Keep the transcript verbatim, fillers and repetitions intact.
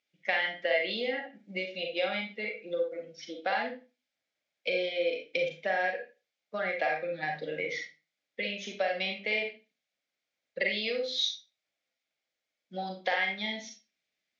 encantaría definitivamente lo principal, eh, estar conectada con la naturaleza, principalmente ríos, montañas,